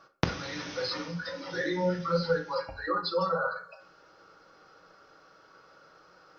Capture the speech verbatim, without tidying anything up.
En un plazo de cuarenta y ocho horas.